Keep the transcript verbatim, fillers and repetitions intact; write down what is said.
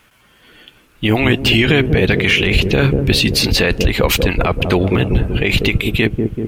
Junge Tiere beider Geschlechter besitzen seitlich auf den Abdomen rechteckige